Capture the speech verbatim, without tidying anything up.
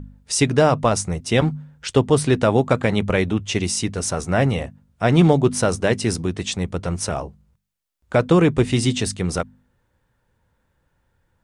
всегда опасны тем, что после того, как они пройдут через сито сознания, они могут создать избыточный потенциал, который по физическим законам